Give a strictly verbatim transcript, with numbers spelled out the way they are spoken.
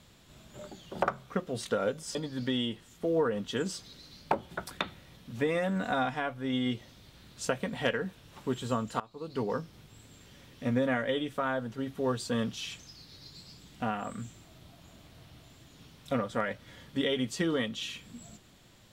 cripple studs. They need to be four inches. Then uh, have the second header, which is on top of the door, and then our eighty-five and three-fourths inch. Um, oh no, sorry, the eighty-two inch